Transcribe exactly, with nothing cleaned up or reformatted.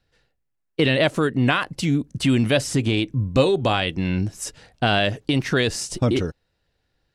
in an effort not to to investigate Beau Biden's uh, interest. Hunter.